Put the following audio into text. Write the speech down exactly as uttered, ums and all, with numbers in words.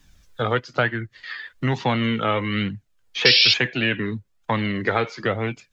äh, heutzutage nur von ähm, Scheck zu Scheck leben, von Gehalt zu Gehalt.